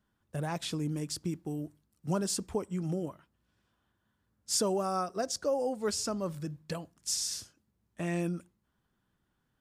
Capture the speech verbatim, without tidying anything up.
that actually makes people want to support you more. So uh, let's go over some of the don'ts. And